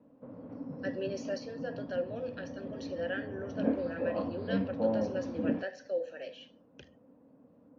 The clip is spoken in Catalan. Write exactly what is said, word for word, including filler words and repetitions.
Administracions de tot el món estan considerant l'ús del programari lliure per totes les llibertats que ofereix.